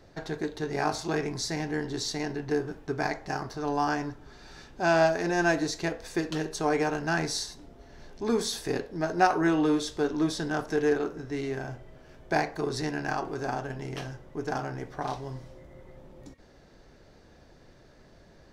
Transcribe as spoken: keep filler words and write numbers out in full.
I took it to the oscillating sander and just sanded the, the back down to the line. Uh, and then I just kept fitting it, so I got a nice loose fit. Not real loose, but loose enough that it, the uh, back goes in and out without any, uh, without any problem.